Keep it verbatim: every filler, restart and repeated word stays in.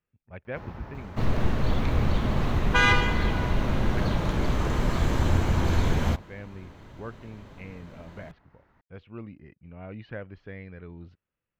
Like, that was the thing. Family, working, and uh, basketball. That's really it. You know, I used to have this saying that it was